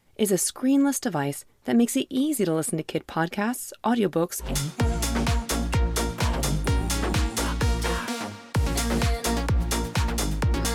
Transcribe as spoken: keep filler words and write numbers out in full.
is a screenless device that makes it easy to listen to kid podcasts, audiobooks, and...